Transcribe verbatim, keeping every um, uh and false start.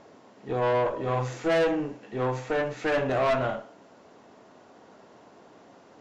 Your your friend your friend friend that one ah.